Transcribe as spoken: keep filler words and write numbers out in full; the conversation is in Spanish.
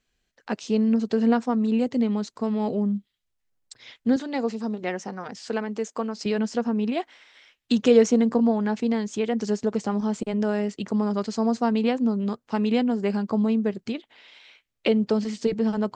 Aquí en- nosotros en la familia tenemos como un, no es un negocio familiar, o sea, no, es solamente es conocido en nuestra familia y que ellos tienen como una financiera, entonces lo que estamos haciendo es, y como nosotros somos familias, nos, no, familias nos dejan como invertir, entonces estoy pensando